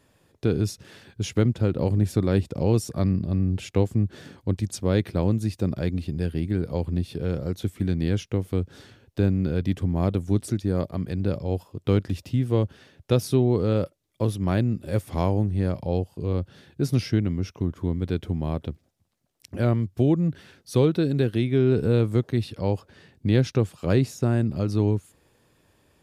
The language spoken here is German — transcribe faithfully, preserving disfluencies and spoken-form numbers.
ist, es schwemmt halt auch nicht so leicht aus an, an Stoffen und die zwei klauen sich dann eigentlich in der Regel auch nicht äh, allzu viele Nährstoffe, denn äh, die Tomate wurzelt ja am Ende auch deutlich tiefer. Das so äh, aus meinen Erfahrungen her auch äh, ist eine schöne Mischkultur mit der Tomate. Ähm, Boden sollte in der Regel äh, wirklich auch nährstoffreich sein, also